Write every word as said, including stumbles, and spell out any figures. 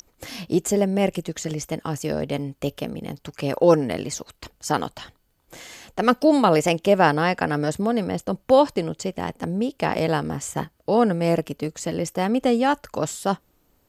Itselle merkityksellisten asioiden tekeminen tukee onnellisuutta, sanotaan. Tämän kummallisen kevään aikana myös moni meistä on pohtinut sitä, että mikä elämässä on merkityksellistä ja miten jatkossa